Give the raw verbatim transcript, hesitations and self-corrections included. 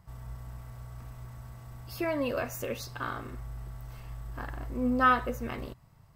here in the U S there's um, uh, not as many.